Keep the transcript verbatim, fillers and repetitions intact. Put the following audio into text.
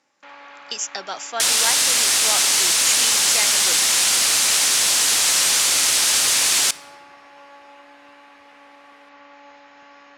It's about forty-one minutes walk to Chwee Chian Road.